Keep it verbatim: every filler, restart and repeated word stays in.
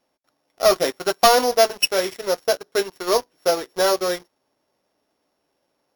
Okay, for the final demonstration, I've set the printer up, so it's now going